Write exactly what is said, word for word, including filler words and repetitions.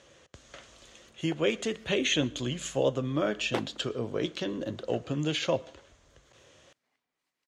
He waited patiently for the merchant to awaken and open the shop.